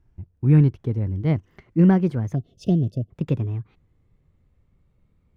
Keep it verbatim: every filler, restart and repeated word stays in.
우연히 듣게 되었는데 음악이 좋아서 시간 맞춰 듣게 되네요.